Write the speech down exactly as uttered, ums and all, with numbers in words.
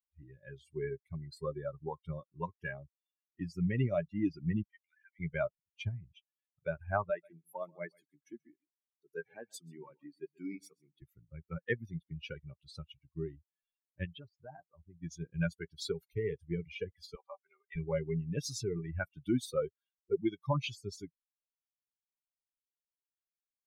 here as we're coming slowly out of lockdown is the many ideas that many people are having about change, about how they can find ways to contribute. That they've had some new ideas, they're doing something different. Like, everything's been shaken up to such a degree. And just that, I think, is an aspect of self-care, to be able to shake yourself up in a, in a way when you necessarily have to do so, but with a consciousness that